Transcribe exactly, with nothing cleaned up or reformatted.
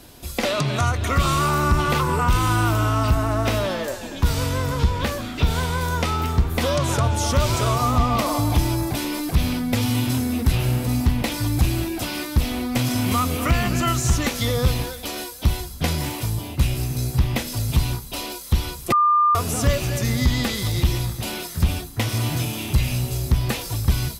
And I cry for some shelter. My friends are seeking for some safety.